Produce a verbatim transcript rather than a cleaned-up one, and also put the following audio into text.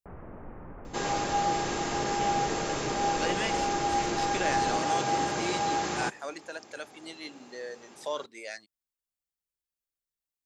والله ماشي مفيش مشكلة، يعني لو هنقعد يومين يبقى حوالي تلات آلاف جنيه لل... للفرد يعني.